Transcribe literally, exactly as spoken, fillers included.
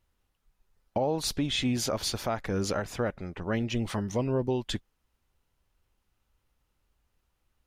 All species of sifakas are threatened, ranging from vulnerable to